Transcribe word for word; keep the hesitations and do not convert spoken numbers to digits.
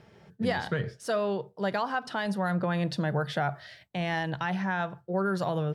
in yeah. the space. So like I'll have times where I'm going into my workshop and I have orders all over